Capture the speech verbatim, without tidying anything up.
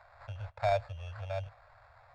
passages, and I